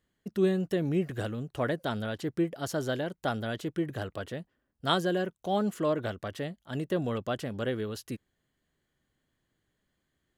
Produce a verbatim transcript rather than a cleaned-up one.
तुवें तें मीठ घालून थोडें तांदळाचें पीठ आसा जाल्यार तांदळाचें पीठ घालपाचें, नाजाल्यार कॉर्न फ्लोर घालपाचें आनी तें मळपाचें बरें वेवस्थीत.